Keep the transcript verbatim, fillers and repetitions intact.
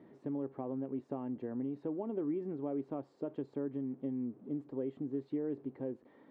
similar problem that we saw in Germany. So one of the reasons why we saw such a surge in, in installations this year is because